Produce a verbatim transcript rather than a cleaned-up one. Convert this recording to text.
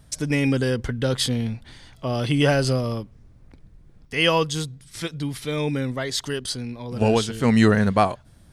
That's the name of the production. Uh, he has a. They all just f- do film and write scripts and all of that. What was shit. The film you were in about?